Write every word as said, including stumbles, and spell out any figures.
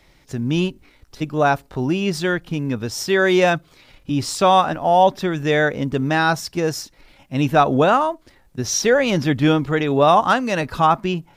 to meet Tiglath-Pileser, king of Assyria. He saw an altar there in Damascus, and he thought, well, the Syrians are doing pretty well. I'm going to copy